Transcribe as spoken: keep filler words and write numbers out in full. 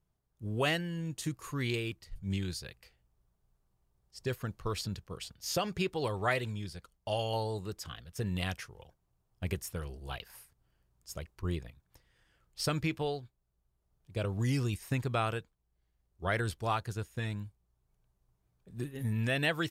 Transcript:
when to create music. It's different person to person. Some people are writing music all the time. It's a natural, like it's their life. It's like breathing. Some people, you got to really think about it. Writer's block is a thing. And then everything